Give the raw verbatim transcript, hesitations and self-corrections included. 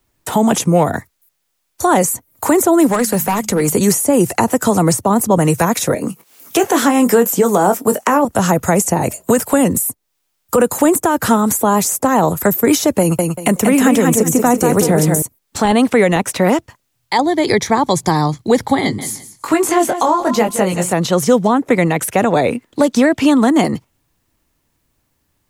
so much more. Plus, Quince only works with factories that use safe, ethical, and responsible manufacturing. Get the high-end goods you'll love without the high price tag with Quince. Go to quince.com slash style for free shipping and three sixty-five day returns. Planning for your next trip? Elevate your travel style with Quince. Quince has all the jet-setting essentials you'll want for your next getaway, like European linen,